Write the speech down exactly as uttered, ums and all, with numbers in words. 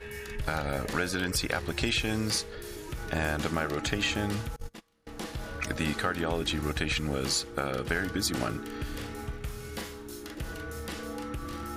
uh, residency applications and my rotation. The cardiology rotation was a very busy one.